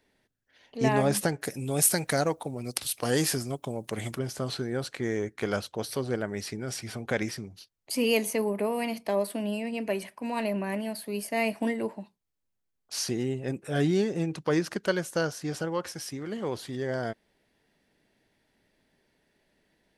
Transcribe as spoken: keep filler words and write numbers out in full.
Y no es Claro. tan, ca- no es tan caro como en otros países, ¿no? Como por ejemplo en Estados Unidos, que, que los costos de la medicina sí son carísimos. Sí, el seguro en Estados Unidos y en países como Alemania o Suiza es un lujo. Sí, en- ahí en tu país, ¿qué tal está? ¿Sí es algo accesible o sí llega?